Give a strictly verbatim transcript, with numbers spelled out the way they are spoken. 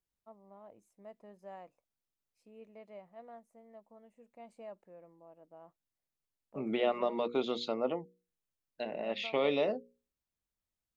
Allah İsmet Özel. Şiirleri hemen seninle konuşurken şey yapıyorum bu arada. Bir yandan Bakıyorum. bakıyorsun sanırım. Bir Ee, yandan bak. şöyle